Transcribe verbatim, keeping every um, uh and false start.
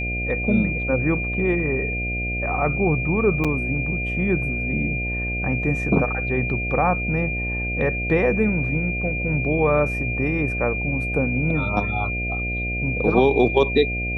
é, combina, viu? Porque a gordura dos embutidos e a intensidade aí do prato, né? É, pedem um vinho com, com boa acidez, cara, com os taninos, né? Ah, tá. Eu Então, vou, eu vou ter,